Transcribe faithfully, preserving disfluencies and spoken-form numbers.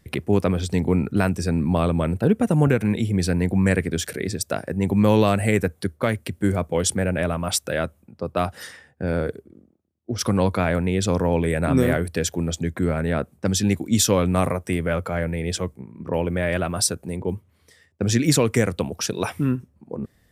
puhuu tämmöisestä niin kuin läntisen maailman tai ylipäätään modernin ihmisen niin kuin merkityskriisistä. Että niin kuin me ollaan heitetty kaikki pyhä pois meidän elämästä ja tota, uskonnollakaan ei ole niin iso rooli enää no. meidän yhteiskunnassa nykyään ja tämmöisillä niin kuin isoilla narratiiveilla ei ole niin iso rooli meidän elämässä, että niin kuin tämmöisillä isoilla kertomuksilla mm. on